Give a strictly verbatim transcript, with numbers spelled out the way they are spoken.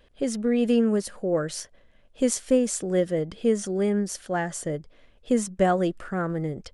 His breathing was hoarse, his face livid, his limbs flaccid, his belly prominent,